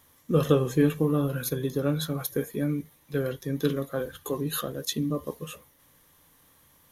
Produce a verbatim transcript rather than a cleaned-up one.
Los reducidos pobladores del litoral se abastecían de vertientes locales: Cobija, La Chimba, Paposo.